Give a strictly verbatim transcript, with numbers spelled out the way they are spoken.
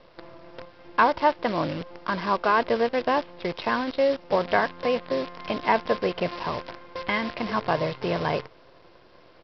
Our testimonies on how God delivers us through challenges or dark places inevitably gives hope and can help others see a light.